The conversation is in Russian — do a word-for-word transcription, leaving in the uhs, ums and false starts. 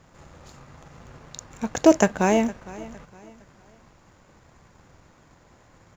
а кто такая